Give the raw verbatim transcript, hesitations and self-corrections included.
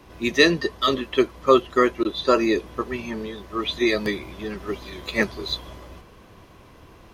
He then undertook postgraduate study at Birmingham University and the University of Kansas.